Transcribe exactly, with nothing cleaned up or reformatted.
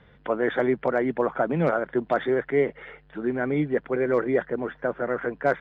poder salir por allí por los caminos, a darte un paseo. Es que tú dime a mí, después de los días que hemos estado cerrados en casa,